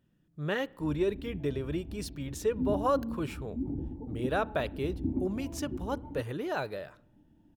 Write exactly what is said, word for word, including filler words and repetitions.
मैं कूरियर की डिलीवरी की स्पीड से बहुत खुश हूँ। मेरा पैकेज उम्मीद से बहुत पहले आ गया।